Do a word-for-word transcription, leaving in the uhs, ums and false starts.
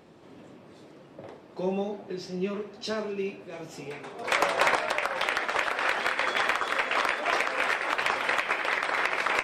como el señor Charly García.